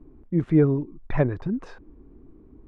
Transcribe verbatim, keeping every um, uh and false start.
You feel penitent?